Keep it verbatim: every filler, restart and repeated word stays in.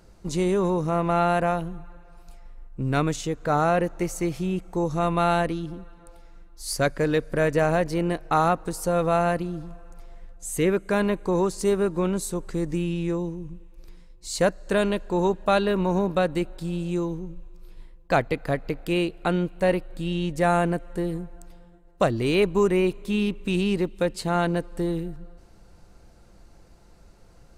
ज्यो हमारा, नमस्कार तिस ही को हमारी। सकल प्रजा जिन आप सवारी, शिवकन को शिव गुण सुख दियो। शत्रन को पल मोह बद कियो, खट खट के अंतर की जानत। भले बुरे की पीर पछानत।